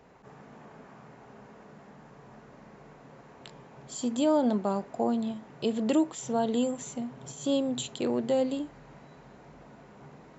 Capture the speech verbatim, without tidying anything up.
сидела на балконе и вдруг свалился семечки удали